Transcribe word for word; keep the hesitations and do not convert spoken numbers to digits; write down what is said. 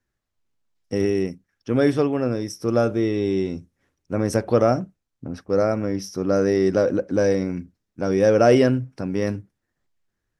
Eh, yo me he visto algunas, me he visto la de La Mesa Cuadrada, La Mesa Cuadrada, me he visto la de la, la, la de La vida de Brian también.